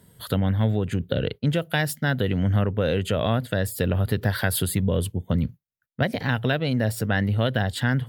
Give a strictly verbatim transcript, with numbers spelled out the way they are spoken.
ساختمان‌ها وجود داره. اینجا قصد نداریم اونها رو با ارجاعات و اصطلاحات تخصصی بازگو کنیم. ولی اغلب این دسته‌بندی‌ها در چند